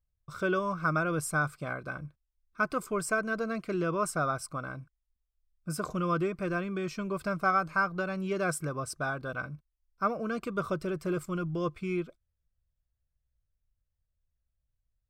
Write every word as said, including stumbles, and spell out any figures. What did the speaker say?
داخلو همه رو به صف کردن. حتی فرصت ندادن که لباس عوض کنن. مثل خانواده پدرین بهشون گفتن فقط حق دارن یه دست لباس بردارن. اما اونا که به خاطر تلفن با پیر